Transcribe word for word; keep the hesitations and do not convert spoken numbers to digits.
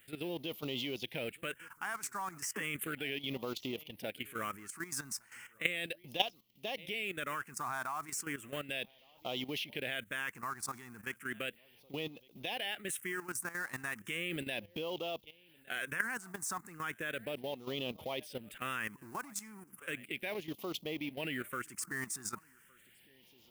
It's a little different as you as a coach, but I have a strong disdain for the University of Kentucky for obvious reasons. And that that game that Arkansas had obviously is one that uh, you wish you could have had back, and Arkansas getting the victory. But when that atmosphere was there and that game and that build-up, Uh, there hasn't been something like that at Bud Walton Arena in quite some time. What did you, uh, if that was your first, maybe one of your first experiences